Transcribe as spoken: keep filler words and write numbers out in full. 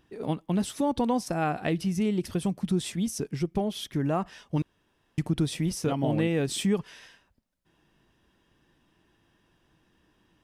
On, on a souvent tendance à, à utiliser l'expression couteau suisse. Je pense que là, on est du couteau suisse. Clairement, on oui. est sur